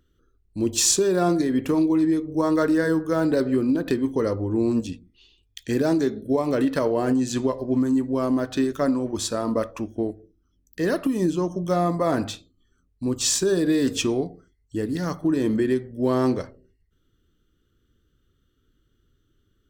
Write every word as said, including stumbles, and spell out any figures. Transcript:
Mu kiseera ng'ebitongole by'eggwanga lya Uganda byonna tebikola bulungi era ng'eggwanga litawaanyizibwa obumenyi bw'amateeka n'obusambattuko. Era tuyinza okugamba nti mu kiseera ekyo yali akulembera eggwanga.